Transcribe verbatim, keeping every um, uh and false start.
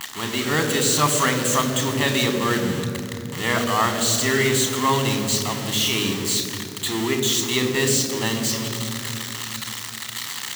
When the earth is suffering from too heavy a burden, there are mysterious groanings of the shades, to which the abyss lends